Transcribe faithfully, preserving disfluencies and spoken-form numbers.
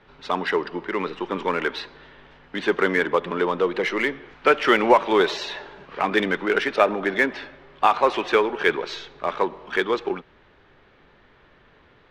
სამუშაო ჯგუფი, რომელსაც უხელმძღვანელებს ვიცე-პრემიერი ბატონ ლევან დავითაშვილი და ჩვენ უახლოეს რამდენიმე კვირაში წარმოგიდგენთ ახალ სოციალურ ხედვას, ახალ ხედვას